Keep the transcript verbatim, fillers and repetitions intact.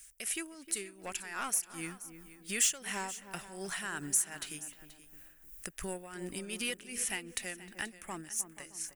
"If you will do what I ask you, you shall have a whole ham," said he. The poor one immediately thanked him and promised this.